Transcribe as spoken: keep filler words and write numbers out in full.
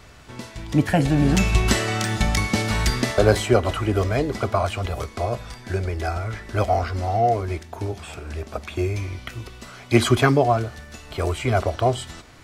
Maîtresse de maison. Elle assure dans tous les domaines, préparation des repas, le ménage, le rangement, les courses, les papiers et tout. Et le soutien moral, qui a aussi une importance